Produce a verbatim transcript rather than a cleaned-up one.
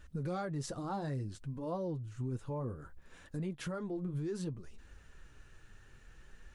The guard's eyes bulged with horror, and he trembled visibly.